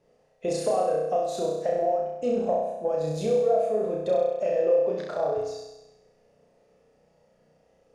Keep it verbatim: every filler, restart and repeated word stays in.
His father, also Edward Imhoff, was a geographer who taught at a local college.